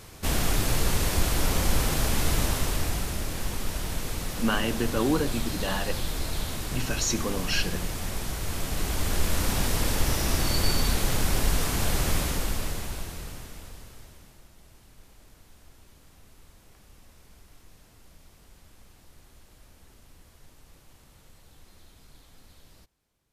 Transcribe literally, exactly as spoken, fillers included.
Ma ebbe paura di gridare, di farsi conoscere.